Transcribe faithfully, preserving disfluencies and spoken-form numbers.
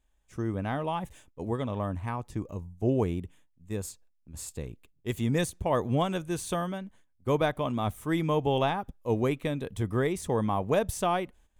true in our life, but we're going to learn how to avoid this mistake. If you missed part one of this sermon, go back on my free mobile app, Awakened to Grace, or my website,